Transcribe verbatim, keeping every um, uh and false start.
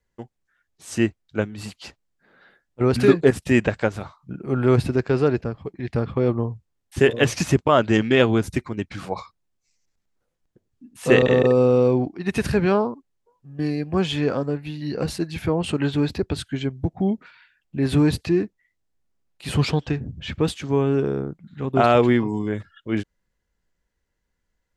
Non, c'est la musique. L'O S T? L'O S T d'Akaza. L'O S T d'Akaza, il était, incro- il était incroyable, hein. C'est, Euh, est-ce que c'est pas un des meilleurs O S T qu'on ait pu voir? C'est, euh, il était très bien, mais moi j'ai un avis assez différent sur les O S T parce que j'aime beaucoup les O S T qui sont chantés. Je sais pas si tu vois euh, le genre d'O S T que ah je oui, parle. oui, oui. Oui,